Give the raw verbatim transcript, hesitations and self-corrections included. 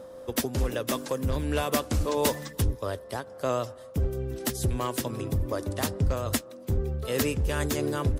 Kumula bako nomla bako Wataka Smile for me wataka Every kanya ngam